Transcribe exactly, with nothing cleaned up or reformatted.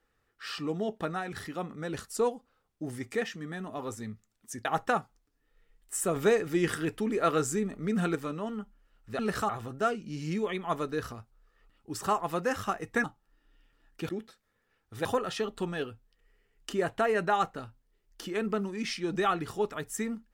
שלמה פנה אל חירם מלך צור וביקש ממנו ארזים. עתה, צווה ויחרטו לי ארזים מן הלבנון, ולך עבדי יהיו עם עבדיך, ושכר עבדיך אתן כחוט, וכל אשר תאמר, כי אתה ידעת, כי אין בנו איש יודע לכרות עצים,